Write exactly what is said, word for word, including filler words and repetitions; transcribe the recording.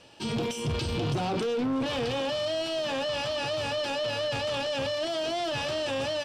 যাবে উড়ে